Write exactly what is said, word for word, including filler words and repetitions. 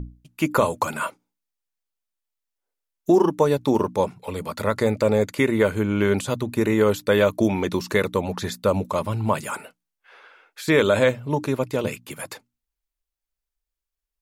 Kaikki kaukana. Urpo ja Turpo olivat rakentaneet kirjahyllyyn satukirjoista ja kummituskertomuksista mukavan majan. Siellä he lukivat ja leikkivät.